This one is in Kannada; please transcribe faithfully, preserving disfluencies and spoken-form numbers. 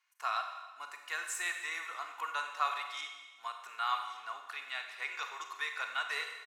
ಮತ್ತು ಕೆಲ್ಸೇ ದೇವ್ರು ಅನ್ಕೊಂಡಂಥವ್ರಿಗೆ ಮತ್ತು ನಾವು ಈ ನೌಕರಿನ್ಯಾಗ ಹೆಂಗೆ ಹುಡುಕ್ಬೇಕನ್ನೋದೇ